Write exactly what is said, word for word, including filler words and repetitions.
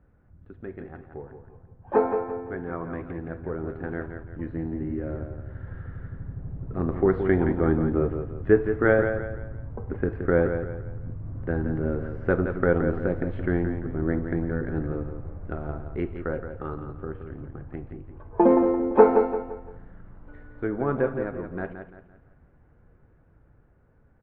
Just make an F chord. Right now I'm making an F chord on the tenor using the, uh, on the fourth string I'm going to the fifth fret, the fifth fret, then the seventh fret on the second string with my ring finger, and the uh, eighth fret on the first string with my pinky. So we want to definitely have a metric.